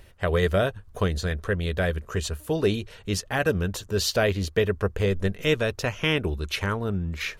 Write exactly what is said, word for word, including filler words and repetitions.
However, Queensland Premier David Crisafulli is adamant the state is better prepared than ever to handle the challenge.